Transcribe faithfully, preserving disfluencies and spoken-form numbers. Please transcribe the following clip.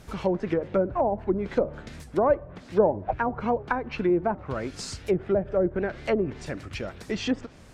alcohol to get burnt off when you cook. Right? Wrong. Alcohol actually evaporates if left open at any temperature. It's just